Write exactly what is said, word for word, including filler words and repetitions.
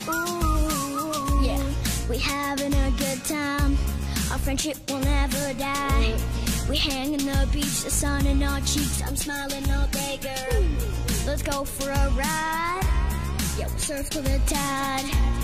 Ooh, yeah, we having a good time. Our friendship will never die. We hang in the beach, the sun in our cheeks. I'm smiling all day, girl. Let's go for a ride. Yeah, we'll surf to the tide.